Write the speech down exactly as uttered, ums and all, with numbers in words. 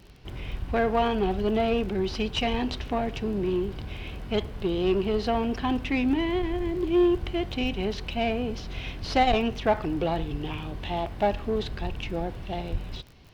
where one of the neighbors he chanced for to meet. It being his own countryman, he pitied his case, saying, "Thruck and bloody now, Pat, but who's cut your face?"